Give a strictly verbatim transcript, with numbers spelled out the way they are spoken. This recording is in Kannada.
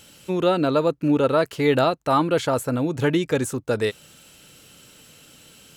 ನೂರ ನಲವತ್ಮೂರರ ಖೇಡಾ ತಾಮ್ರ ಶಾಸನವು ದೃಢೀಕರಿಸುತ್ತದೆ.